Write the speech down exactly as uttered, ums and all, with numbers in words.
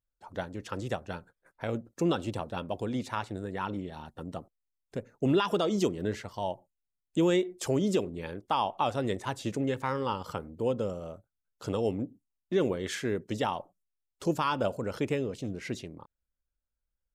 挑战，就长期挑战，还有中短期挑战，包括利差形成的压力啊等等。对，我们拉回到一九年的时候，因为从一九年到二三年，它其实中间发生了很多的可能我们认为是比较突发的或者黑天鹅性质的事情嘛。